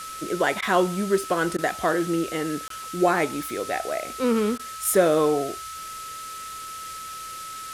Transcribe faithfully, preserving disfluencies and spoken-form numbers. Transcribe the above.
like how you respond to that part of me and why you feel that way. Mm-hmm. So